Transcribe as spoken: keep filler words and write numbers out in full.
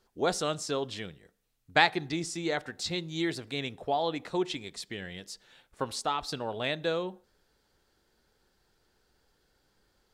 Wes Unseld Junior Back in D C after ten years of gaining quality coaching experience from stops in Orlando,